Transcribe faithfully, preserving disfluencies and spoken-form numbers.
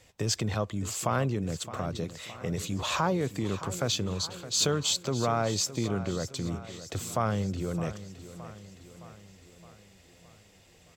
This can help you find your next project, and if you hire theater professionals, search the Rise Theater directory to find your next